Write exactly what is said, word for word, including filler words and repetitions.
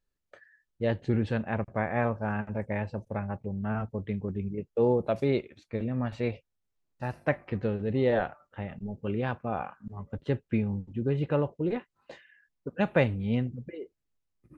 Ya jurusan R P L kan, rekayasa perangkat lunak, coding-coding gitu, tapi skillnya masih cetek gitu. Jadi ya kayak mau kuliah apa mau kerja bingung juga sih kalau kuliah. Sebenarnya pengen, tapi